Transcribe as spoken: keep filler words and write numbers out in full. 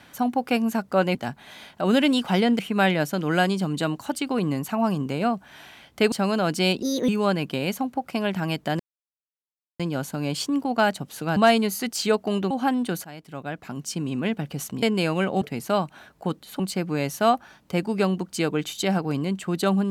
성폭행 사건이다. 오늘은 이 관련된 휘말려서 논란이 점점 커지고 있는 상황인데요. 대구청은 어제 이 의원에게 성폭행을 당했다는 여성의 신고가 접수가 오마이뉴스 지역공동 소환 조사에 들어갈 방침임을 밝혔습니다. 이 내용을 오토해서 곧 송체부에서 대구 경북 지역을 취재하고 있는 조정훈